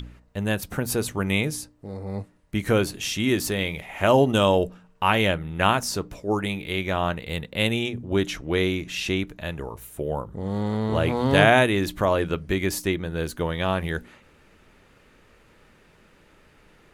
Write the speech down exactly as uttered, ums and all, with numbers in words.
and that's Princess Renee's, mm-hmm. because she is saying, hell no, I am not supporting Aegon in any which way, shape, and or form. Mm-hmm. Like, that is probably the biggest statement that is going on here.